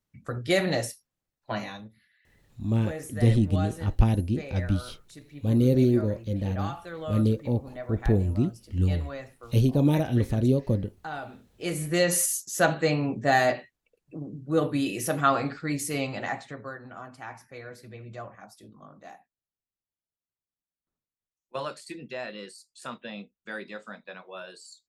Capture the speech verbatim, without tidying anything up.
forgiveness plan ma jahigini apargi abich mane ringo endara mane ok opongi lo e higa mar aluf ariyo kod is this something that will be somehow increasing an extra burden on taxpayers who maybe don't have student loan debt? Well, look, student debt is something very different than it was